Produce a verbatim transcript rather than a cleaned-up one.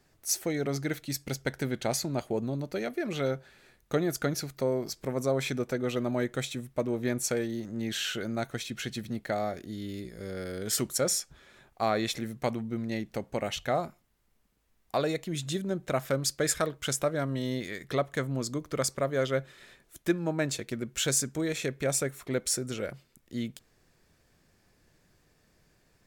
swoje rozgrywki z perspektywy czasu na chłodno, no to ja wiem, że koniec końców to sprowadzało się do tego, że na mojej kości wypadło więcej niż na kości przeciwnika i yy, sukces, a jeśli wypadłoby mniej, to porażka. Ale jakimś dziwnym trafem Space Hulk przestawia mi klapkę w mózgu, która sprawia, że w tym momencie, kiedy przesypuje się piasek w klepsydrze i